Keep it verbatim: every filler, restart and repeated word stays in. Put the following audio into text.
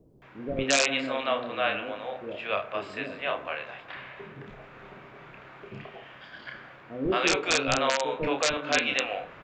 御台にその名を唱える者を主は罰せずにはおかれない。あのよくあの教会の会議でも